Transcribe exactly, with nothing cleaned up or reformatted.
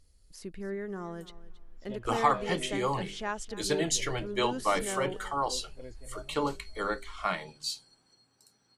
superior knowledge, and the Harpeggione is an instrument built by Fred Carlson for Killick Eric Hines.